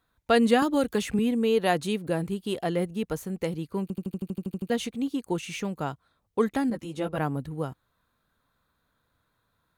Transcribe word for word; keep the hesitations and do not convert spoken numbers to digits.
पंजाब और कश्मीर में राजीव गांधी की अलहदगी पसंद तहरीकों की गला शिकनी की कोशिशों का उल्टा नतीजा बरामद हुआ।